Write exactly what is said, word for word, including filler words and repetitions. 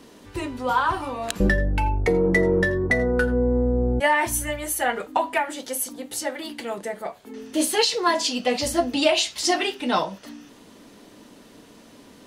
Ty bláho. Děláš si ze mě srandu, okamžitě si ti převlíknout, jako... Ty seš mladší, takže se běž převlíknout.